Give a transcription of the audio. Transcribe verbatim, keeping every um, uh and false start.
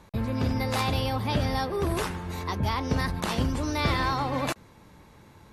In the light of your halo, I got my angel now.